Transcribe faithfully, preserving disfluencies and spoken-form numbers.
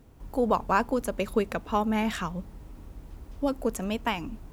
กูบอกว่ากูจะไปคุยกับพ่อแม่เขาว่ากูจะไม่แต่ง